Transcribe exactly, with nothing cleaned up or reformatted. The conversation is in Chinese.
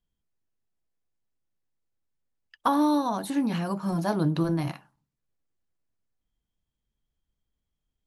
哦，就是你还有个朋友在伦敦呢。